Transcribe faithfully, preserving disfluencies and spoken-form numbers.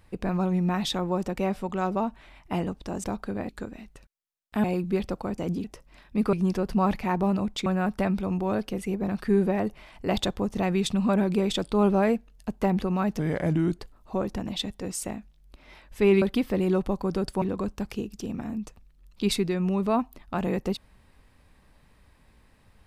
éppen valami mással voltak elfoglalva, ellopta az a követ követ. Amelyik birtokolt egyit. Mikor nyitott markában, ott csilolna a templomból, kezében a kővel, lecsapott rá Visnu haragja, és a tolvaj a templom ajtaja előtt holtan esett össze. Félig kifelé lopakodott, villogott a kék gyémánt. Kis idő múlva arra jött egy